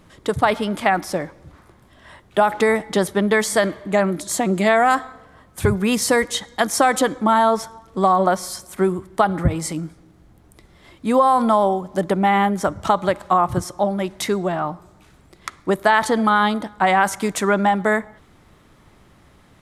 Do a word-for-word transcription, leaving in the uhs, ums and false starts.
to fighting cancer. Doctor Jasbinder Sanghera through research, and Sergeant Miles Lawless through fundraising. You all know the demands of public office only too well. With that in mind, I ask you to remember